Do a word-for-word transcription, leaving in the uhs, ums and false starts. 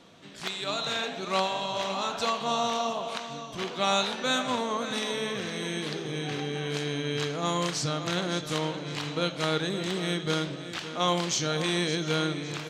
خیالت راحت آقا تو قلبمونی او سمعتم بقریب او شهیدن